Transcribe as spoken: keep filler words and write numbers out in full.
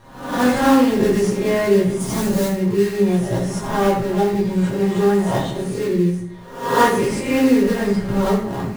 I found that this area of temporary gloominess that described the London from enjoying such festivities was extremely willing to promote them.